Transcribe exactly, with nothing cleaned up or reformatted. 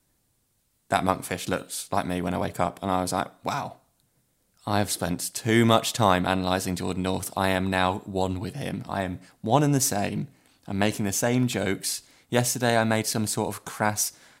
that monkfish looks like me when I wake up. And I was like, wow, I have spent too much time analysing Jordan North. I am now one with him. I am one and the same. I'm making the same jokes. Yesterday I made some sort of crass